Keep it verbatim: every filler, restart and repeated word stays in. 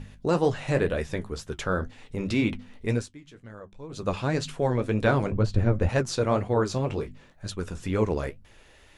Level-headed, I think, was the term. Indeed, in the speech of Mariposa, the highest form of endowment was to have the head set on horizontally, as with a theodolite.